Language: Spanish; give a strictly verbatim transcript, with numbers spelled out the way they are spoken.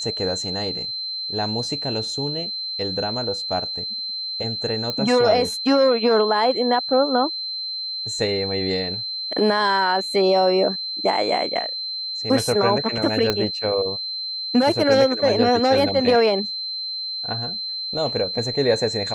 se queda sin aire. La música los une, el drama los parte. Entre notas Your, suaves. Es your, your light in April, ¿no? Sí, muy bien. No, sí, obvio. Ya, ya, ya. Sí, me Uy, no, sorprende un que no poquito me hayas friki. dicho, No, me es que no, sorprende no, que no me hayas no, no dicho había el entendido nombre. bien. Ajá. No, pero pensé que le ibas a decir en